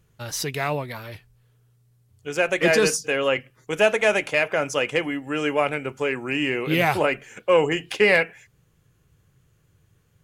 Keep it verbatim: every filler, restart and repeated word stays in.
uh, Sagawa guy. Is that the guy just, that they're like, was that the guy that Capcom's like, hey, we really want him to play Ryu? And yeah. like, oh, he can't.